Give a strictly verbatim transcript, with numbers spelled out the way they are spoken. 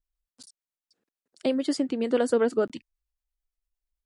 Hay mucho sentimiento en las obras góticas.